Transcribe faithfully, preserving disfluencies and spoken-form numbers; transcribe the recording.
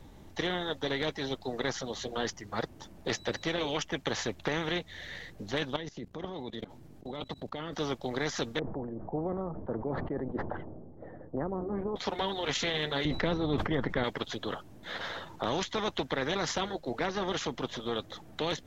Регистриране на делегати за Конгреса на осемнайсети март е стартирал още през септември две хиляди двадесет и първа година, когато поканата за Конгреса бе публикувана в Търговския регистър. Няма нужда от формално решение на ИК за да открие такава процедура. А уставът определя само кога завършва процедурата, т.е.